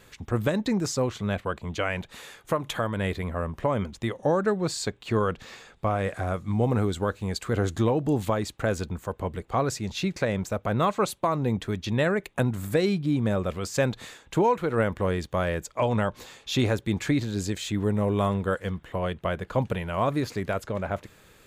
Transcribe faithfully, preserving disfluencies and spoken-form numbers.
preventing the social networking giant from terminating her employment. The order was secured by a woman who is working as Twitter's global vice president for public policy, and she claims that by not responding to a generic and vague email that was sent to all Twitter employees by its owner, she has been treated as if she were no longer employed by the company. Now, obviously, that's going to have to